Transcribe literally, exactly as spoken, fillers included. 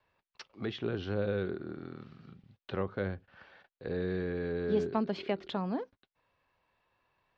Myślę, że trochę... Jest pan doświadczony?